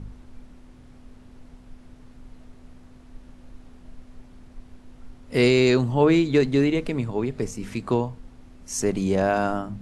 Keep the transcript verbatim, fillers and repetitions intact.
Eh, un hobby, yo, yo diría que mi hobby específico sería